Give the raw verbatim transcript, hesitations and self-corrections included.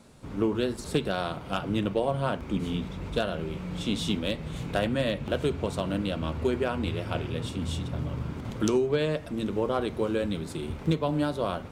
လိုတဲ့စိတ်ဓာတ်အမြင်တော်ထားတူညီကြတာတွေရှိရှိမယ်ဒါပေမဲ့လက်တွေ့ဖော်ဆောင်တဲ့နေရာမှာကွဲပြားနေတဲ့ဟာတွေလည်းရှိရှိကြမှာဘလို့ပဲအမြင်တော်ထားတွေကွဲလွဲနေပါစေနှစ်ပေါင်းများစွာ